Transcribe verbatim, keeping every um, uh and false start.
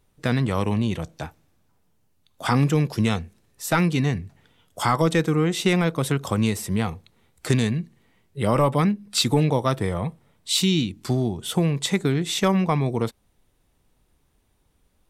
다는 여론이 일었다. 광종 구 년 쌍기는 과거 제도를 시행할 것을 건의했으며 그는 여러 번 지공거가 되어 시, 부, 송, 책을 시험 과목으로